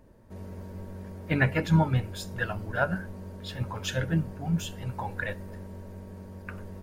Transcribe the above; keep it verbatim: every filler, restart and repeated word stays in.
En aquests moments de la murada se'n conserven punts en concret.